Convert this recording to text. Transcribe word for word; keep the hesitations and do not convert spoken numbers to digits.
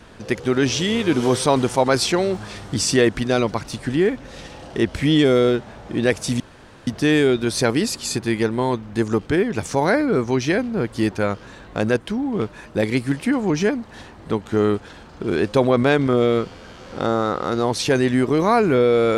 De technologies, de nouveaux centres de formation, ici à Épinal en particulier, et puis euh, une activité de service qui s'est également développée, la forêt euh, vosgienne qui est un, un atout, euh, l'agriculture vosgienne. Donc euh, euh, étant moi-même euh, un, un ancien élu rural, euh,